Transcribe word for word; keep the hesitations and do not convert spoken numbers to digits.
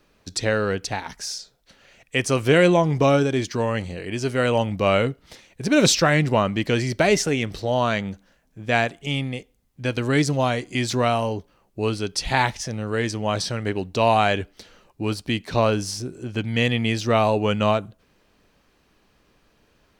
the terror attacks. It's a very long bow that he's drawing here. It is a very long bow. It's a bit of a strange one because he's basically implying that in that the reason why Israel was attacked and the reason why so many people died was because the men in Israel were not